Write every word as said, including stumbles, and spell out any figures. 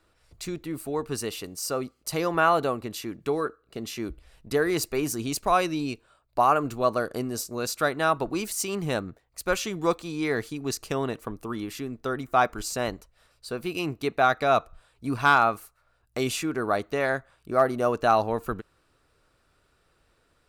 two through four positions. So Theo Maledon can shoot. Dort can shoot. Darius Bazley, he's probably the bottom dweller in this list right now, but we've seen him, especially rookie year, he was killing it from three. He was shooting thirty-five percent. So if he can get back up, you have a shooter right there. You already know with Al Horford.